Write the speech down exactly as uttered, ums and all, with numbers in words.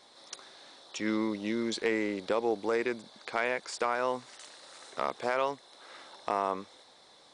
to use a double-bladed kayak style uh, paddle. Um,